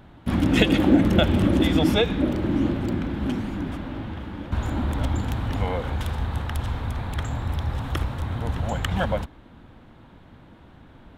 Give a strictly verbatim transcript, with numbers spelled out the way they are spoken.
Diesel sit. Boy. Oh boy, come here, bud.